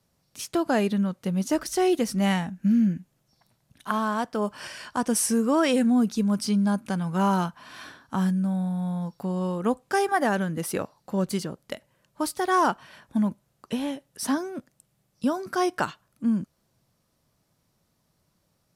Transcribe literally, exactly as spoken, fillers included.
人がいるのってめちゃくちゃいいですね。うん。ああ、あと、あとすごいエモい気持ちになったのが、あのー、こうろっかいまであるんですよ、高知城って。そしたらこのえさんよんかいか、うん、